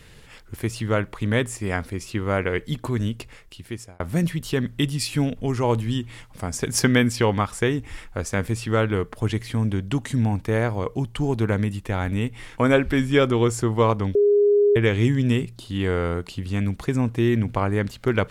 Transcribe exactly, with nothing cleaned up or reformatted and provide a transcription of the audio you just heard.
Le festival Pre-Med, c'est un festival iconique qui fait sa vingt-huitième édition aujourd'hui, enfin cette semaine sur Marseille. C'est un festival de projection de documentaires autour de la Méditerranée. On a le plaisir de recevoir donc Réunier qui, euh, qui vient nous présenter, nous parler un petit peu de la